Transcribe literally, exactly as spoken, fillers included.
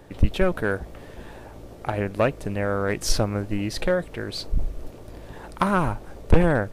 the Joker, I'd like to narrate some of these characters. Ah, there!